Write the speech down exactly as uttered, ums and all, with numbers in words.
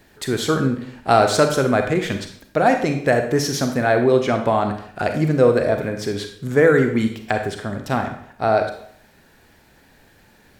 to a certain uh, subset of my patients. But I think that this is something I will jump on, uh, even though the evidence is very weak at this current time. Uh,